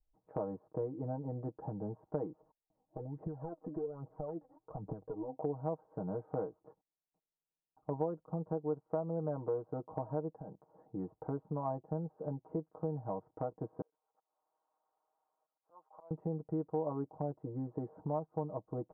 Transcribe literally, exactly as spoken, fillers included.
Try to stay in an independent space, and if you hope to go inside, contact the local health center first. Avoid contact with family members or cohabitants. Use personal items and keep clean health practices. Self-quarantined people are required to use a smartphone application